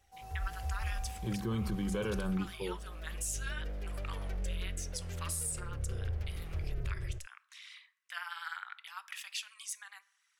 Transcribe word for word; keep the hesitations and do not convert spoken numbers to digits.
It's going to be better than before. Heel veel mensen nog altijd zo vastzaten in gedachten dat ja, perfectionisme en